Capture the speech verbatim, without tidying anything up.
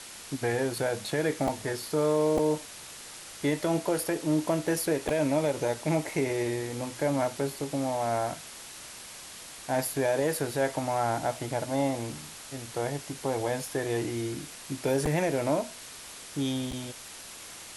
Ve, o sea, chévere, como que esto tiene todo un coste, un contexto detrás, ¿no? La verdad, como que nunca me ha puesto como a, a estudiar eso, o sea, como a, a fijarme en, en todo ese tipo de western y, y todo ese género, ¿no? Y